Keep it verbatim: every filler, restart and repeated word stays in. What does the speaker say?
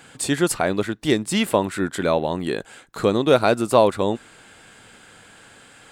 其实采用的是电击方式治疗网瘾，可能对孩子造成